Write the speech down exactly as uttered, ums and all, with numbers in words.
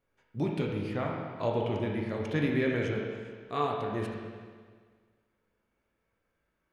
Buď to dýcha, alebo to už nedýcha. Už tedy vieme, že á, tak dnes